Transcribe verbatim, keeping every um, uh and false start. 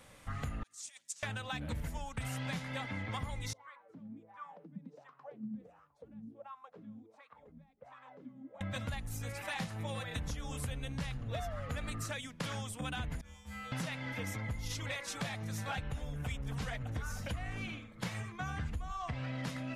Cheddar like a food inspector. My homie strict told me do finish your breakfast. So that's what I'ma do. Take you back to the dude with the Lexus. Fast forward the jewels and the necklace. Let me tell you dudes what I do. Check this. Shoot at you actors like movie directors. Hey, get much more.